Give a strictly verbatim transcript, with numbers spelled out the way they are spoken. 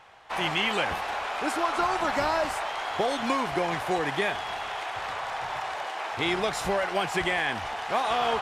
The knee lift. This one's over, guys. Bold move going for it again. He looks for it once again. Uh-oh.